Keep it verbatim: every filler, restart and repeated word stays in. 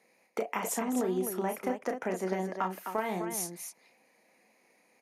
The Assembly selected the President of France.